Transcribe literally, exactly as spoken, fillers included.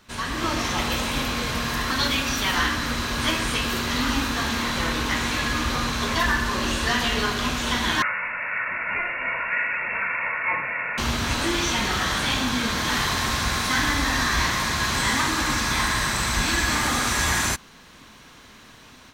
さん号車です。この電車は全席禁煙となっております。おタバコを吸われるお客様は普通車の路線順はさん号車、なな号車、じゅうご号車。